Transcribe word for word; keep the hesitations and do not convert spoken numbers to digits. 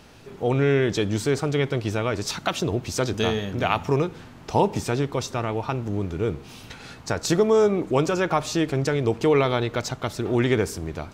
오늘 이제 뉴스에 선정했던 기사가 이제 차값이 너무 비싸졌다. 네, 근데 네. 앞으로는 더 비싸질 것이다라고 한 부분들은 자 지금은 원자재 값이 굉장히 높게 올라가니까 차값을 올리게 됐습니다.